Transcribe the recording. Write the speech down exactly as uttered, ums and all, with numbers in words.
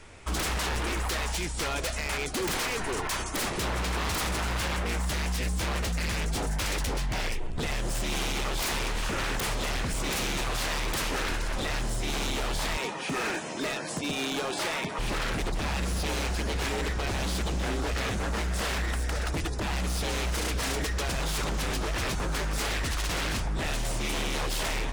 He said she saw the angel, angel. He said she saw the angel, angel. Hey, let me see your shake. Let me see your shake. Let me see your shake. Let me see your shake. We the body shake, we the universe, she gon' do whatever it takes. We the body shake, we the universe, she gon' do whatever it takes. Let me see your shake.